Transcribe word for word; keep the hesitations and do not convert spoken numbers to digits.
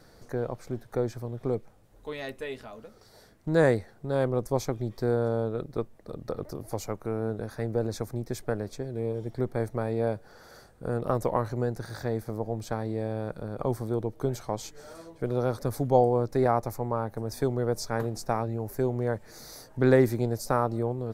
Uh, absolute keuze van de club. Kon jij het tegenhouden? Nee, nee, maar dat was ook niet. Uh, dat, dat, dat was ook uh, geen wel eens of niet een spelletje. De, de club heeft mij uh, een aantal argumenten gegeven waarom zij uh, uh, over wilden op kunstgas. Ze willen er echt een voetbaltheater van maken met veel meer wedstrijden in het stadion, veel meer beleving in het stadion.